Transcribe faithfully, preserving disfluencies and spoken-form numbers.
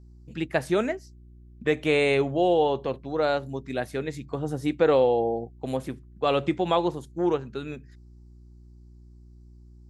implicaciones de que hubo torturas, mutilaciones y cosas así, pero como si a lo tipo magos oscuros. Entonces